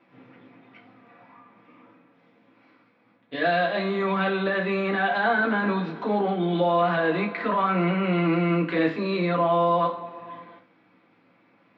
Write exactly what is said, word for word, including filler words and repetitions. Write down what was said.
يا أيها الذين آمنوا اذكروا الله ذكرا كثيرا